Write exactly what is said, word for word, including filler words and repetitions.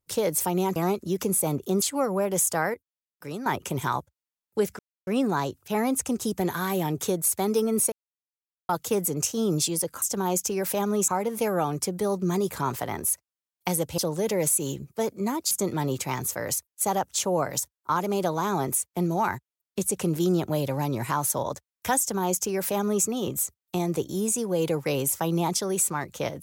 kids financial parent you can send unsure where to start? Greenlight can help. With Greenlight, parents can keep an eye on kids' spending and saving, while kids and teens use a customized to your family's part of their own to build money confidence. As a financial literacy, but not just instant money transfers, set up chores, automate allowance, and more. It's a convenient way to run your household, customized to your family's needs, and the easy way to raise financially smart kids.